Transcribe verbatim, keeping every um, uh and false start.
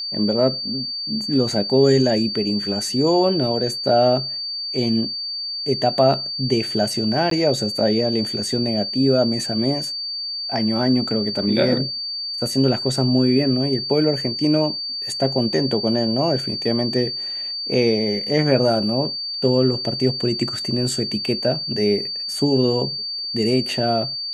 En verdad, lo sacó de la hiperinflación, ahora está en etapa deflacionaria, o sea, está ya la inflación negativa mes a mes, año a año creo que Claro. también. Está haciendo las cosas muy bien, ¿no? Y el pueblo argentino está contento con él, ¿no? Definitivamente eh, es verdad, ¿no? Todos los partidos políticos tienen su etiqueta de zurdo, derecha.